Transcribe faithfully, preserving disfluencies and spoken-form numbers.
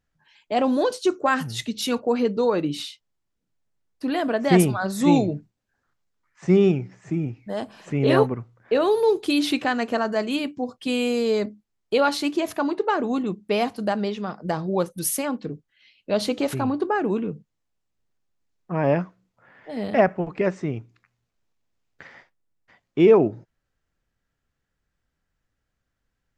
Era um monte de quartos que tinham corredores. Tu lembra dessa? Um Sim, azul? sim, sim, sim, Né? sim, Eu, lembro. eu não quis ficar naquela dali porque eu achei que ia ficar muito barulho perto da mesma da rua do centro. Eu achei que ia ficar Sim. muito barulho. Ah, é? É. É, porque assim, eu